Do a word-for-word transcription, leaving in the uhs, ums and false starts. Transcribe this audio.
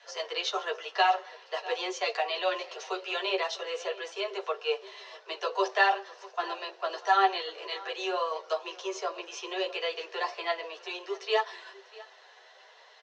Entre ellos replicar la experiencia de Canelones, que fue pionera, yo le decía al presidente, porque me tocó estar, cuando, me, cuando estaba en el, en el periodo dos mil quince a dos mil diecinueve, que era directora general del Ministerio de Industria,